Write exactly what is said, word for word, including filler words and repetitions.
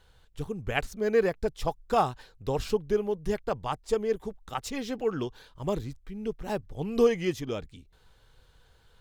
যখন ব্যাটসম্যানের একটা ছক্কা দর্শকদের মধ্যে একটা বাচ্চা মেয়ের খুব কাছে এসে পড়ল, আমার হৃৎপিণ্ড প্রায় বন্ধ হয়ে গিয়েছিল আর কি!